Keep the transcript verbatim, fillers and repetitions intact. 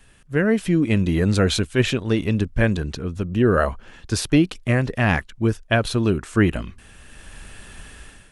Very few Indians are sufficiently independent of the Bureau to speak and act with absolute freedom.